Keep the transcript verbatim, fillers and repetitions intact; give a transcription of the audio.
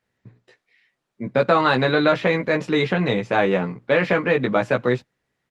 Totoo nga nalo-lost siya yung translation, eh, sayang. Pero siyempre 'di ba sa pers